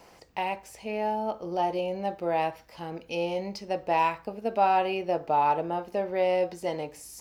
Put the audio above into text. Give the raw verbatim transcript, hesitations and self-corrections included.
Exhale, letting the breath come into the back of the body, the bottom of the ribs, and expand.